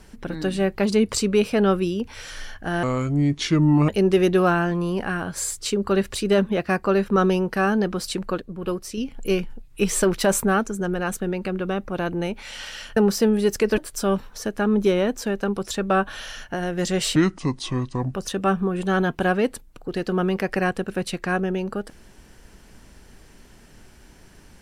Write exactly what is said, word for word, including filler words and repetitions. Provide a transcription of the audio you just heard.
protože hmm. každý příběh je nový, ničím individuální a s čímkoliv přijde jakákoliv maminka nebo s čímkoliv budoucí, i, i současná, to znamená s miminkem do mé poradny. Musím vždycky to, co se tam děje, co je tam potřeba vyřešit, co je tam potřeba možná napravit, pokud je to maminka, která teprve čeká miminko.